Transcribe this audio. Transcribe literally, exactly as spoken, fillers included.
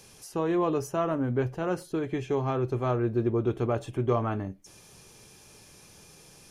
سایه بالا سرمه، بهتر از توی که شوهرتو فراری دادی با دوتا بچه تو دامنت.